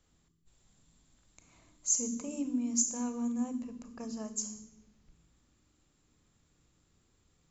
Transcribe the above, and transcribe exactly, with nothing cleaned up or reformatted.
святые места в анапе показать